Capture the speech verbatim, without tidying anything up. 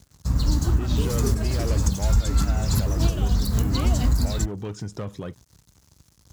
It's just me. I like to multitask. I like to listen to audiobooks and stuff like